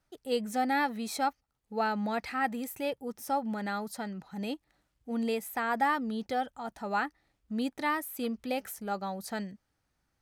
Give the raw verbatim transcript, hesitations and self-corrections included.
एकजना बिसप वा मठाधीशले उत्सव मनाउँछन् भने उनले सादा मिटर अथवा मित्रा सिम्प्लेक्स लगाउँछन्।